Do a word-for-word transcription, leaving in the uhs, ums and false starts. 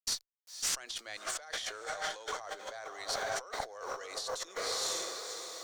French manufacturer of low-carbon batteries, Verkor, raised two